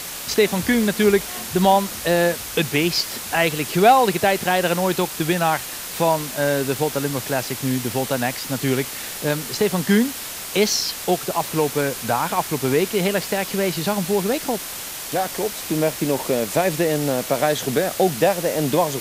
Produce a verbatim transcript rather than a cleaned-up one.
Stefan Küng natuurlijk, de man, uh, het beest. Eigenlijk geweldige tijdrijder en ooit ook de winnaar van uh, de Volta Limburg Classic, nu de Volta Next natuurlijk. Um, Stefan Küng is ook de afgelopen dagen, afgelopen weken heel erg sterk geweest. Je zag hem vorige week op. Ja, klopt. Toen werd hij nog uh, vijfde in uh, Parijs-Roubaix, ook derde in dwars